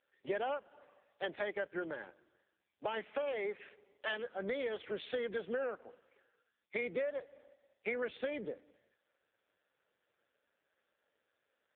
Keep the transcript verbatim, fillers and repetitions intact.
Get up and take up your mat. By faith, Aeneas received his miracle. He did it. He received it.